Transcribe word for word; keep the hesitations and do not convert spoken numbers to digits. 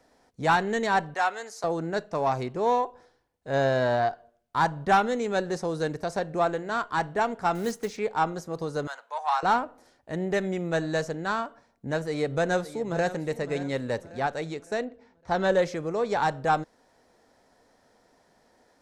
ያንን ያዳምን ሰውነት ተዋሂዶ አዳምን ይመልሰው ዘንድ ተሰዷልና አዳም ከ5500 ዘመን በኋላ እንደሚመለስና በነፍሱ ምህረት እንደተገኘለት ያጠይቅ ዘንድ ተመለሽ ብሎ የአዳም